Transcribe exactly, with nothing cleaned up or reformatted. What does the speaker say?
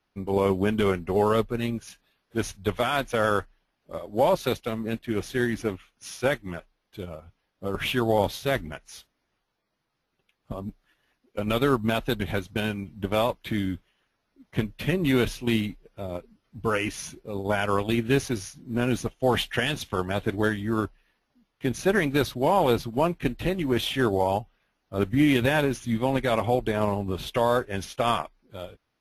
below window and door openings. This divides our uh, wall system into a series of segment uh, or shear wall segments. Um, another method has been developed to continuously uh, brace laterally. This is known as the force transfer method, where you're considering this wall as one continuous shear wall. Uh, the beauty of that is you've only got to hold down on the start and stop uh,